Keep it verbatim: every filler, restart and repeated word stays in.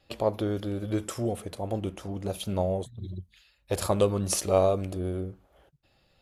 Je parle de, de, de tout en fait, vraiment de tout, de la finance, de être un homme en islam, de...